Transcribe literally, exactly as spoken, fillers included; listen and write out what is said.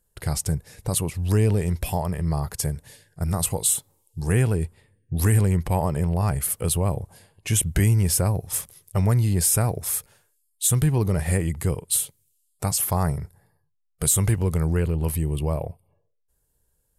podcasting. That's what's really important in marketing. And that's what's really, really important in life as well. Just being yourself. And when you're yourself, some people are going to hate your guts. That's fine. But some people are going to really love you as well.